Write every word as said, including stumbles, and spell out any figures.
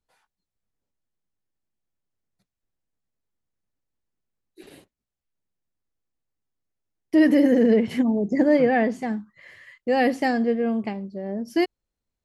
对对对对对，我觉得有点像，有点像就这种感觉。所以。